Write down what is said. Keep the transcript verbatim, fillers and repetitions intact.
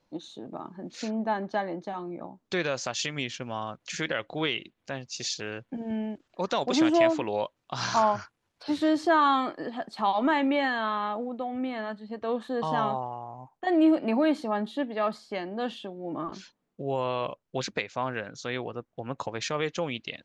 也是吧，很清淡，加点酱油。对的 ，sashimi 是吗？就是有点贵，但是其实，嗯，哦，但我不喜欢天妇罗啊。哦，其实像荞麦面啊、乌冬面啊，这些都是像。哦。但你你会喜欢吃比较咸的食物吗？我我是北方人，所以我的我们口味稍微重一点，